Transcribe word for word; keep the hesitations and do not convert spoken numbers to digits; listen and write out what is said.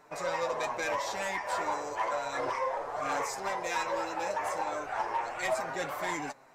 into a little bit better shape, to um, uh, slim down a little bit, so, and some good food.